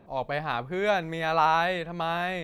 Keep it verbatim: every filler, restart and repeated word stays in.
ออกไปหาเพื่อนมีอะไรทำไม